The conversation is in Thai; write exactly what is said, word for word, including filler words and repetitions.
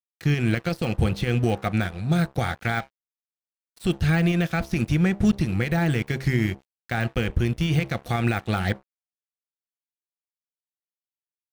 ขึ้นและก็ส่งผลเชิงบวกกับหนังมากกว่าครับสุดท้ายนี้นะครับสิ่งที่ไม่พูดถึงไม่ได้เลยก็คือการเปิดพื้นที่ให้กับความหลากหลาย